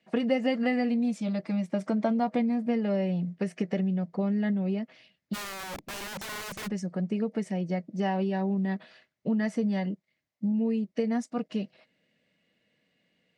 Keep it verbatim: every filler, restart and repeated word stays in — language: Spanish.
Pero desde, desde el inicio, lo que me estás contando apenas de lo de, pues que terminó con la novia y empezó contigo, pues ahí ya, ya había una, una señal muy tenaz porque